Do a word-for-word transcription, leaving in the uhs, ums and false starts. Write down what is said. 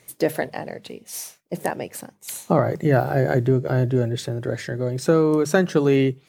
different energies, if that makes sense. All right. Yeah, I, I do I do understand the direction you're going. So essentially,